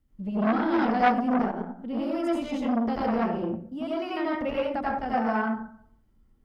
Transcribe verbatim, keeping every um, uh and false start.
ವಿಮಾನದಿಂದ railway station ಮುಂತಾದವರೆಗೆ ಎಲ್ಲಿ ನನ್ನ ಟ್ರೈನ್ ತಪ್ಪುತ್ತದ?